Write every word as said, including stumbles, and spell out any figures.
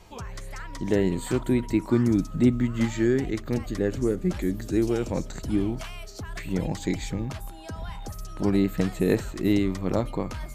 Il a surtout été connu au début du jeu et quand il a joué avec Xewer en trio, puis en section pour les F N C S et voilà quoi.